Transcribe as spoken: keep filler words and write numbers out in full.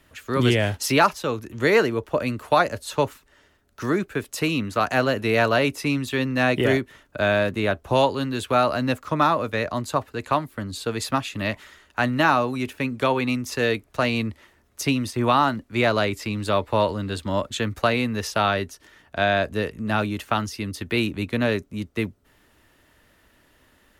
for others. Yeah. Seattle really were putting quite a tough group of teams, like L A, the L A teams are in their group. Yeah. Uh, they had Portland as well, and they've come out of it on top of the conference, so they're smashing it. And now you'd think going into playing teams who aren't the L A teams or Portland as much, and playing the sides uh, that now you'd fancy them to beat, they're gonna you, they